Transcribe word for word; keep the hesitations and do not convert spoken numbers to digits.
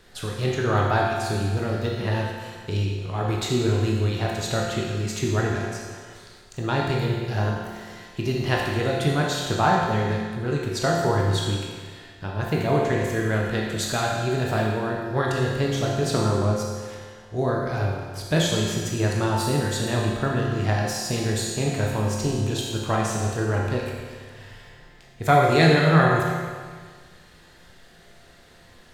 sort of entered or on bye weeks. So you literally didn't have a R B two in a league where you have to start two, at least two running backs. In my opinion, uh, he didn't have to give up too much to buy a player that really could start for him this week. Um, I think I would trade a third round pick for Scott, even if I weren't, weren't in a pinch like this owner was, or uh, especially since he has Miles Sanders, so now he permanently has Sanders handcuff on his team just for the price of a third round pick. If I were the other owner, I would